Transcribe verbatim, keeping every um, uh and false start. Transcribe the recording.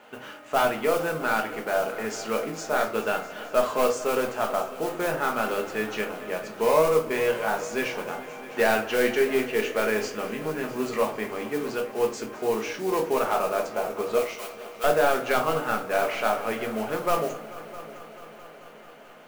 فریاد مرگ بر اسرائیل سر دادند و خواستار توقف حملات جنایتبار به غزه شدند. در جای جای کشور اسلامیمون امروز راهپیمایی روز قدس پرشور و پرحرارت برگزار شد و در جهان هم در شهرهای مهم و مختلف